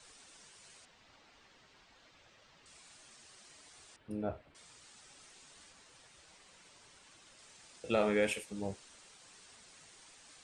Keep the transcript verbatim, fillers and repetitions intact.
لا. لا ما جاش في الموضوع.